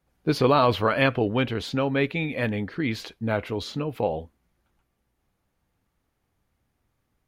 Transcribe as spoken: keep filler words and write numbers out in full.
This allows for ample winter snowmaking and increased natural snowfall.